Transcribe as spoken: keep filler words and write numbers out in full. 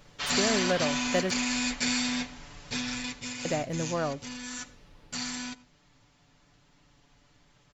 very little that is in the world.